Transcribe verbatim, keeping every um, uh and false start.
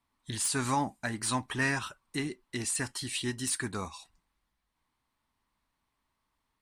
Il se vend à exemplaires et est certifié disque d'or.